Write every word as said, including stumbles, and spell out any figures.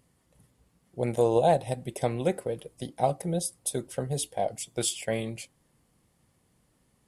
When the lead had become liquid, the alchemist took from his pouch the strange